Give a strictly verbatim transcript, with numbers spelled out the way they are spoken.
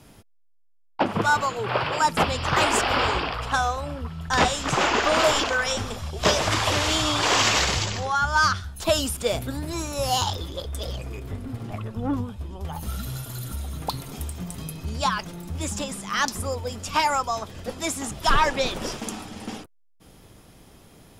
Bubble, let's make ice cream. Cone, ice, flavoring, whipped cream. Voila! Taste it. Yuck, this tastes absolutely terrible. This is garbage.